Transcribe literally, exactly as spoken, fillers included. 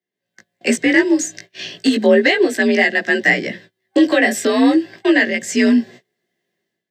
Esperamos y volvemos a mirar la pantalla. Un corazón, una reacción.